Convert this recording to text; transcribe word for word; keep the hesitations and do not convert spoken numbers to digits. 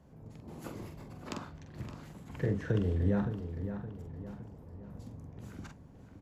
这侧也一样，也一样，也一样。